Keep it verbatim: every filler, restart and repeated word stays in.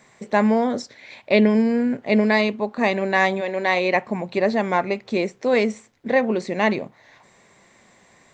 Estamos en un, en una época, en un año, en una era, como quieras llamarle, que esto es revolucionario.